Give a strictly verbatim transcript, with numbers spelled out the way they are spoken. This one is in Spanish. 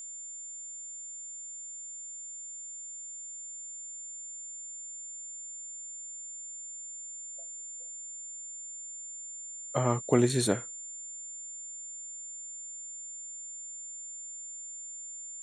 Ah, ¿cuál es esa?